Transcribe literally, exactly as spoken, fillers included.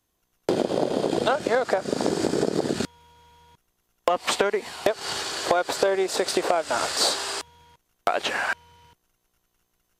No, you're okay. Flaps thirty? Yep. Flaps thirty, sixty-five knots. Roger.